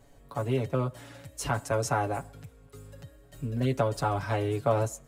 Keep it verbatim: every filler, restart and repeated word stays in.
嗰啲亦都拆走晒啦。呢度就係個